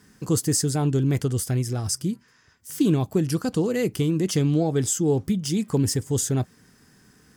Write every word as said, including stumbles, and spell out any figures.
stesse usando il metodo Stanislavski, fino a quel giocatore che invece muove il suo P G come se fosse una